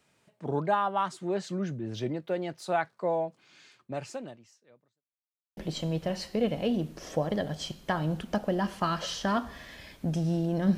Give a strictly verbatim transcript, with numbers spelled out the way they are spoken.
prodává svoje služby. Zřejmě to je něco jako mercenaries. Mi trasferirei fuori dalla città, in tutta quella fascia di, non